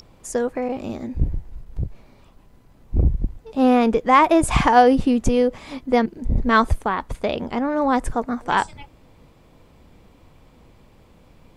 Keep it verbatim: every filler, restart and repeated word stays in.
over and and that is how you do the mouth flap thing. I don't know why it's called mouth flap.